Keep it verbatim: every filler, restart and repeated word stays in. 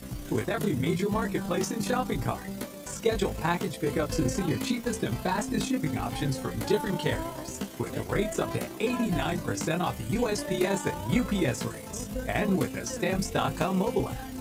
with every major marketplace and shopping cart. Schedule package pickups and see your cheapest and fastest shipping options from different carriers, with the rates up to eighty-nine percent off U S P S and U P S rates, and with the Stamps dot com mobile app.